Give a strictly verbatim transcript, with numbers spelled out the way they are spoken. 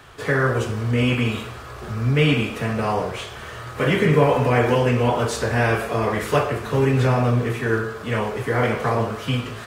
pair was maybe, maybe ten dollars. But you can go out and buy welding gauntlets that have uh, reflective coatings on them if you're, you know, if you're having a problem with heat.